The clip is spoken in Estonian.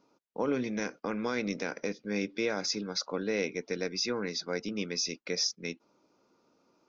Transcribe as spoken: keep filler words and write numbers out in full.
Oluline on mainida, et me ei pea silmas kolleege televisioonis, vaid inimesi, kes neid